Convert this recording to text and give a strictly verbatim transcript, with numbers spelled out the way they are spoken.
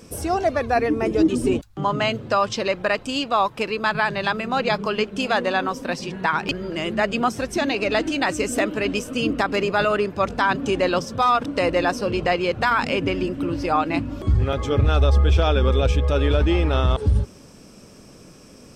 Per dare il meglio di sé. Un momento celebrativo che rimarrà nella memoria collettiva della nostra città, da dimostrazione che Latina si è sempre distinta per i valori importanti dello sport, della solidarietà e dell'inclusione. Una giornata speciale per la città di Latina.